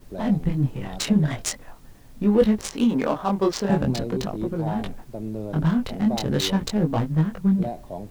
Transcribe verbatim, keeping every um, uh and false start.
I'd been here two nights ago. You would have seen your humble servant at the top of the ladder, about to enter the chateau by that window.